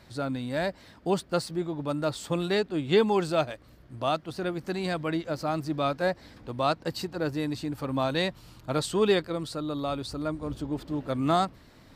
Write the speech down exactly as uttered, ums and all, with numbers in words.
मुआवजा नहीं है। उस तस्बीह को बंदा सुन ले तो ये मुआवजा है। बात तो सिर्फ इतनी है, बड़ी आसान सी बात है। तो बात अच्छी तरह से नशीन फरमा लें। रसूल अकरम सल्लल्लाहु अलैहि वसल्लम को उनसे गुफ्तगू करना